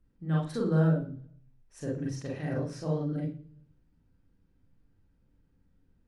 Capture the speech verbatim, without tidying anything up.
"Not alone," said Mister Hale solemnly.